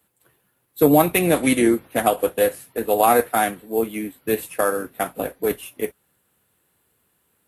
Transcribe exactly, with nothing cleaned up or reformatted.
So one thing that we do to help with this is a lot of times we'll use this charter template, which if